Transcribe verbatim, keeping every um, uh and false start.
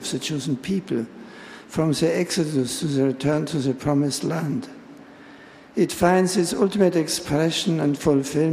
the chosen people from the exodus to the return to the promised land. It finds its ultimate expression and fulfillment